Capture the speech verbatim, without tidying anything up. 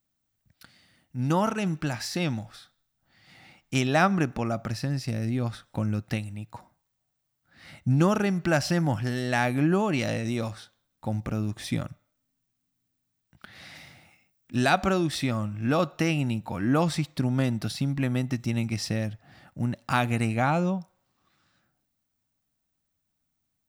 No reemplacemos el hambre por la presencia de Dios con lo técnico. No reemplacemos la gloria de Dios con producción. La producción, lo técnico, los instrumentos simplemente tienen que ser un agregado